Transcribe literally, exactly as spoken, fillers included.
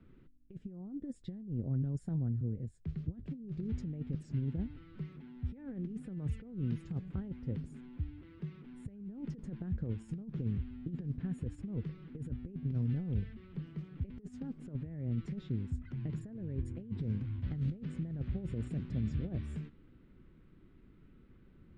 If you're on this journey or know someone who is, what can you do to make it smoother? Here are Lisa Moscovi's top five tips. Say no to tobacco smoking. Even passive smoke is a big no-no. It disrupts ovarian tissues, accelerates aging, and makes menopausal symptoms worse.